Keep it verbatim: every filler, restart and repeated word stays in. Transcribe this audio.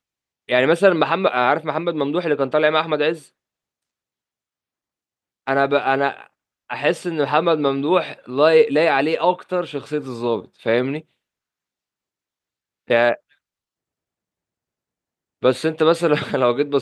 يعني مثلًا محمد عارف محمد ممدوح اللي كان طالع مع أحمد عز؟ أنا ب أنا أحس إن محمد ممدوح لايق لايق عليه أكتر شخصية الضابط، فاهمني؟ ي بس أنت مثلًا لو جيت بص